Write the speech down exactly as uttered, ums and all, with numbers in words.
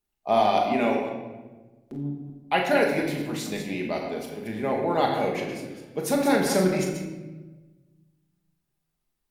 Uh, you know, I try not to get too persnickety about this because, you know, we're not coaches, but sometimes some of these